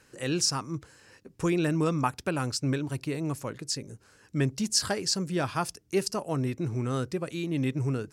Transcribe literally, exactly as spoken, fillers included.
alle sammen på en eller anden måde magtbalancen mellem regeringen og Folketinget. Men de tre, som vi har haft efter år nitten hundrede, det var en i nitten